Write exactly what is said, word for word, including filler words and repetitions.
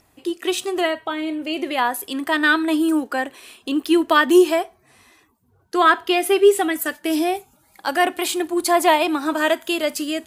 कि कृष्णद्वैपायन वेद व्यास इनका नाम नहीं होकर इनकी उपाधि है। तो आप कैसे भी समझ सकते हैं, अगर प्रश्न पूछा जाए महाभारत के रचयिता